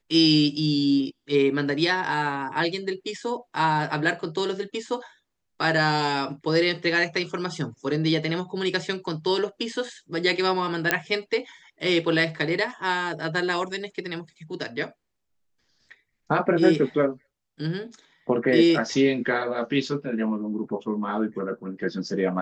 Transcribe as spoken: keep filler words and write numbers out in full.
y, y, eh, mandaría a alguien del piso a hablar con todos los del piso para poder entregar esta información. Por ende, ya tenemos comunicación con todos los pisos, ya que vamos a mandar a gente eh, por las escaleras a, a dar las órdenes que tenemos que ejecutar, ¿ya? Ah, Y, perfecto, claro. ujú, Porque y así en cada piso tendríamos un grupo formado y pues la comunicación sería más